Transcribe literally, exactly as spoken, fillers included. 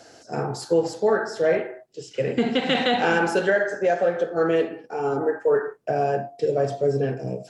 um, school sports, right? Just kidding. um, so direct the athletic department um, report uh, to the vice president of